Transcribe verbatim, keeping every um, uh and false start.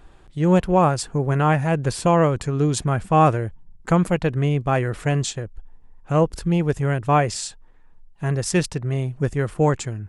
You it was who, when I had the sorrow to lose my father, comforted me by your friendship, helped me with your advice, and assisted me with your fortune.